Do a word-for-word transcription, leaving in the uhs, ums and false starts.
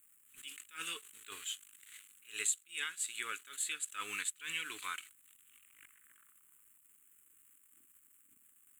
Dictado dos. El espía siguió al taxi hasta un extraño lugar.